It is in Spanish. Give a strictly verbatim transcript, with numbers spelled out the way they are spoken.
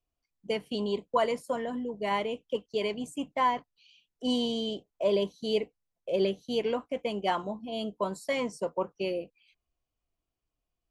definir cuáles son los lugares que quiere visitar y elegir, elegir los que tengamos en consenso, porque